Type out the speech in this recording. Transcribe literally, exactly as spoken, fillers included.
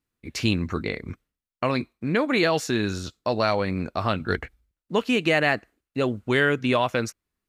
eighteen per game. I don't think nobody else is allowing one hundred. Looking again at, you know, where the offense